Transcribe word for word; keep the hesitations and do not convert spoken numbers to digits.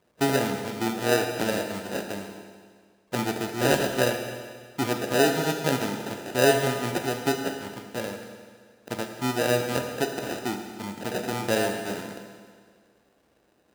إذا البداية ثلاثة ثلاثة عند ثلاثة في هذا الآية تتكلم أحتاجا عند ثلاثة أحتاج فبكتب آية ثلاثة